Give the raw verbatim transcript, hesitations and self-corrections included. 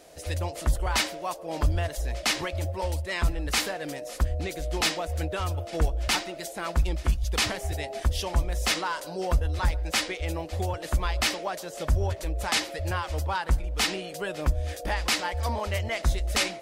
Don't subscribe to our form of medicine. Breaking flows down in the sediments. Niggas doing what's been done before. I think it's time we impeach the precedent. Show them it's a lot more to life than spitting on cordless mics. So I just avoid them types that not robotically but need rhythm. Pat was like, I'm on that next shit, Tay.